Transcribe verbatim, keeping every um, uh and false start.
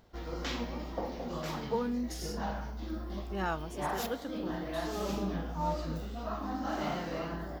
Und ja, was ist der dritte Punkt?